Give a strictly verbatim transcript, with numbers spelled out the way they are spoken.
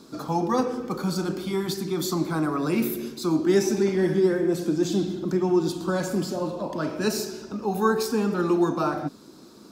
Cobra because it appears to give some kind of relief. So basically you're here in this position and people will just press themselves up like this and overextend their lower back.